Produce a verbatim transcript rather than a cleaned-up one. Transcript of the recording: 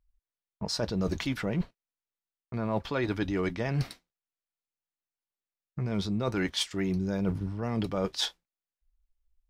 I'll set another keyframe, and then I'll play the video again. And there's another extreme then of round about